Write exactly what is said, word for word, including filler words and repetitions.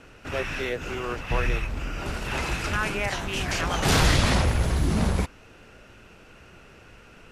Let's see if we were recording. Oh yeah, me and Alex.